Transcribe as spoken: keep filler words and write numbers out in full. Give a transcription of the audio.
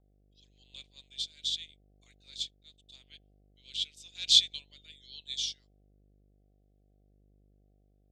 hormonlar falan değişiyor. Her şey arkadaşlıktan tut abi. Bir başarısız her şey normalden yoğun yaşıyor.